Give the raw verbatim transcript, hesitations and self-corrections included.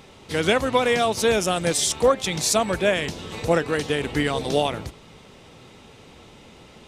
because everybody else is on this scorching summer day. What a great day to be on the water.